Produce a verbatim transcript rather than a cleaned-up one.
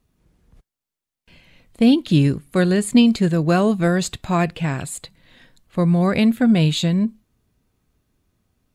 Thank you for listening to the Well-Versed podcast. For more information,